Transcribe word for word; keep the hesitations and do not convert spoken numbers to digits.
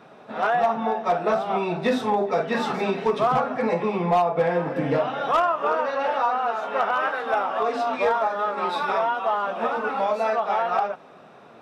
रहमों का लस्मी जिस्मों का जिस्मी कुछ फर्क नहीं माँ बहन दिया। तो इसलिए इस्लाम मौला